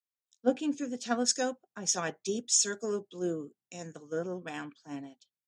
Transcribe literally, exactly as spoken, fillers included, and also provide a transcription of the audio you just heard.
Looking through the telescope, I saw a deep circle of blue and the little round planet.